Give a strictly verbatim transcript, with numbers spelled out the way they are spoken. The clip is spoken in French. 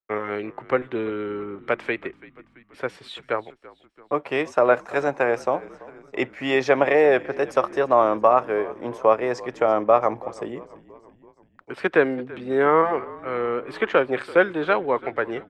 euh, une coupole de pâte feuilletée. Ça, c'est super bon. Ok, ça a l'air très intéressant. Et puis, j'aimerais peut-être sortir dans un bar euh, une soirée. Est-ce que tu as un bar à me conseiller? Est-ce que tu aimes bien... euh, Est-ce que tu vas venir seul déjà ou accompagné?